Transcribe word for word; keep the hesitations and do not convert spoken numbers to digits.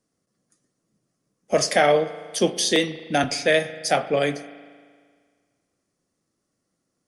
Porthcawl, twpsyn, nantlle, tabloid.